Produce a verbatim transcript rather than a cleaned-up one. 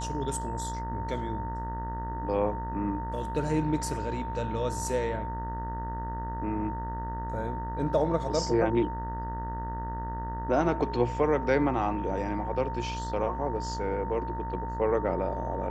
شنو ديسكو مصر من كام يوم. اه امم فقلت لها ايه الميكس الغريب ده اللي هو ازاي يعني، امم فاهم؟ انت عمرك بس حضرته حد؟ يعني لا، انا كنت بتفرج دايما عن، يعني ما حضرتش الصراحه، بس برضو كنت بتفرج على على